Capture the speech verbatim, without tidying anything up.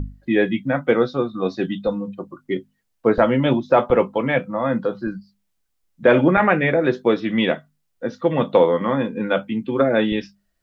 fidedigna, pero esos los evito mucho porque pues a mí me gusta proponer, ¿no? Entonces, de alguna manera les puedo decir, mira, es como todo, ¿no? En, en la pintura ahí es,